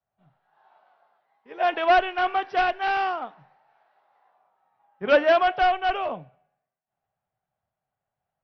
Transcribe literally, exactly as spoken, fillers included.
ఇలాంటి వారిని నమ్మచ్చా అన్న? ఈరోజు ఏమంటా ఉన్నారు?